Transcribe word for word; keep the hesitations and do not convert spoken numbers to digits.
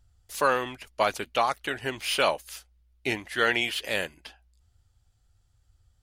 affirmed by the Doctor himself in Journey's End.